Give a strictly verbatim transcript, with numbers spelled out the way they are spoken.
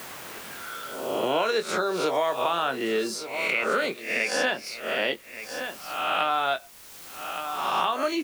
one of the terms of our bond is drink. Makes sense, right? Makes sense. Uh, how many